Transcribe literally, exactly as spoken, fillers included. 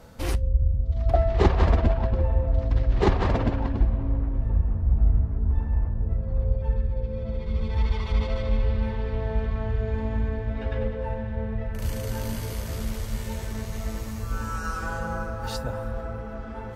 明日